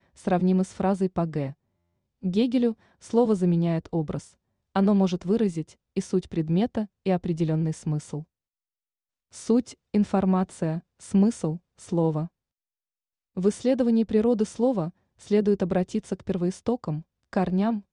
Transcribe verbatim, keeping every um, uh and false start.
сравнимы с фразой по Г. Гегелю слово заменяет образ, оно может выразить и суть предмета, и определенный смысл. Суть, информация, смысл, слово. В исследовании природы слова следует обратиться к первоистокам, корням,